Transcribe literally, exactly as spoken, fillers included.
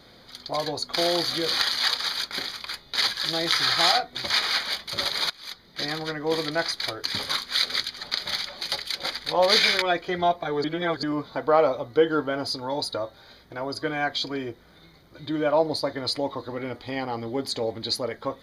while those coals get nice and hot. And we're going to go to the next part. Well, originally when I came up, I was doing I, do, I brought a, a bigger venison roast up, and I was going to actually do that almost like in a slow cooker, but in a pan on the wood stove and just let it cook